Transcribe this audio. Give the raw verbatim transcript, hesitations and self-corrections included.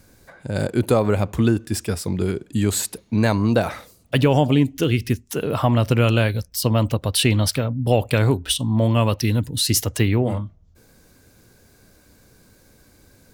Eh, utöver det här politiska som du just nämnde. Jag har väl inte riktigt hamnat i det där läget som väntar på att Kina ska braka ihop, som många har varit inne på de sista tio åren. Mm.